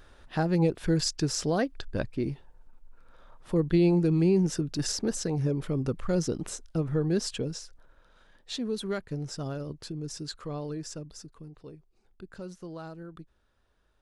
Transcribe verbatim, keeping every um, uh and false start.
having at first disliked Becky for being the means of dismissing him from the presence of her mistress, she was reconciled to Missus Crawley subsequently, because the latter be